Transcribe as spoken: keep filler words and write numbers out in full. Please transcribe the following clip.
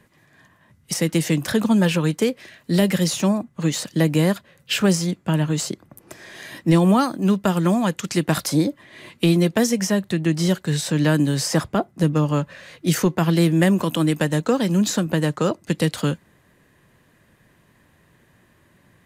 et ça a été fait une très grande majorité, l'agression russe, la guerre choisie par la Russie. Néanmoins, nous parlons à toutes les parties et il n'est pas exact de dire que cela ne sert pas. D'abord, euh, il faut parler même quand on n'est pas d'accord et nous ne sommes pas d'accord. Peut-être...